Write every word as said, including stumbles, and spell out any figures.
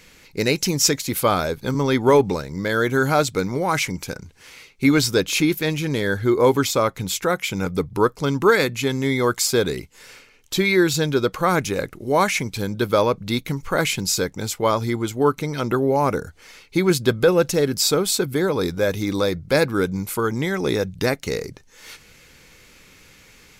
In eighteen sixty-five, Emily Roebling married her husband, Washington. He was the chief engineer who oversaw construction of the Brooklyn Bridge in New York City. Two years into the project, Washington developed decompression sickness while he was working underwater. He was debilitated so severely that he lay bedridden for nearly a decade.